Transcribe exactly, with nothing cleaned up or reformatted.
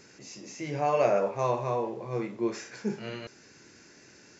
see see how lah how how how it goes